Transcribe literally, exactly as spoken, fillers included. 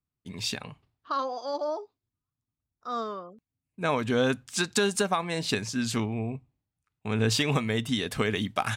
影响。好哦，嗯，那我觉得这就是这方面显示出我们的新闻媒体也推了一把。